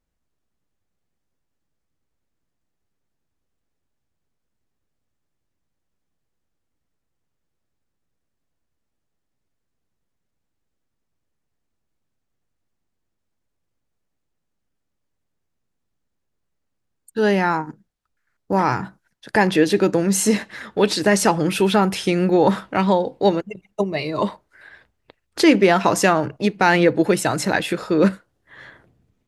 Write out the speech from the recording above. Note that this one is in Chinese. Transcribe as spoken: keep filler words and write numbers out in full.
对呀，哇，就感觉这个东西我只在小红书上听过，然后我们那边都没有，这边好像一般也不会想起来去喝。